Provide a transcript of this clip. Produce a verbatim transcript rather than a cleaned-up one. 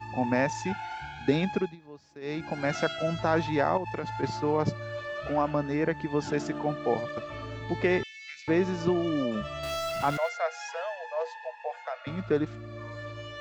comece dentro de você e comece a contagiar outras pessoas com a maneira que você se comporta. Porque, às vezes, o, a nossa ação, o nosso comportamento, ele